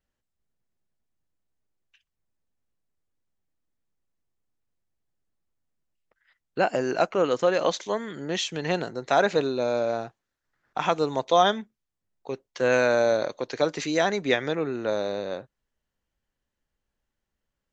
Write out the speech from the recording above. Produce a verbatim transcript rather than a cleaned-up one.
لا، الاكل الايطالي اصلا مش من هنا. ده انت عارف ال- احد المطاعم كنت آه، كنت اكلت فيه، يعني بيعملوا ال-